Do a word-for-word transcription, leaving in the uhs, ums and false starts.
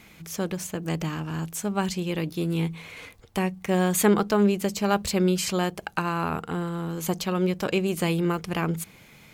co do sebe dává, co vaří rodině, tak jsem o tom víc začala přemýšlet a začalo mě to i víc zajímat v rámci